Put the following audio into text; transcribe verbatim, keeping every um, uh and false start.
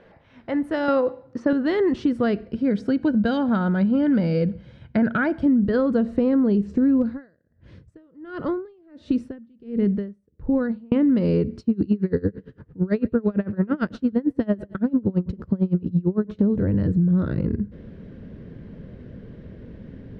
And so, so then she's like, here, sleep with Bilhah, my handmaid, and I can build a family through her. So not only has she subjugated this poor handmaid to either rape or whatever not, she then says, I'm going to claim your children as mine.